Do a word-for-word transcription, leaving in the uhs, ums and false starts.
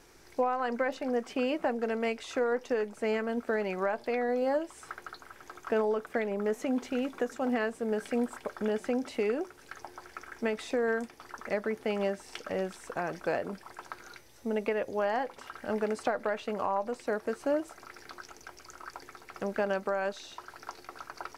While I'm brushing the teeth, I'm going to make sure to examine for any rough areas. I'm going to look for any missing teeth. This one has a missing missing tooth. Make sure everything is, is uh, good. So I'm going to get it wet. I'm going to start brushing all the surfaces. I'm going to brush